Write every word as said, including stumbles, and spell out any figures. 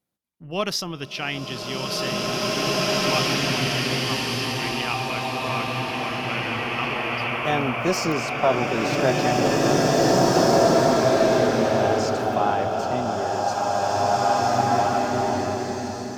What are some of the changes you're seeing in the type of content that comes through the Outlook blog, and others? And this is probably stretching the last five, ten years.